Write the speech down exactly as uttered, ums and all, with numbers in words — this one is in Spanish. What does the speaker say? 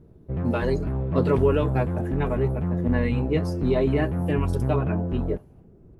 Vale, otro vuelo Cartagena, vale, Cartagena de Indias, y ahí ya tenemos cerca Barranquilla.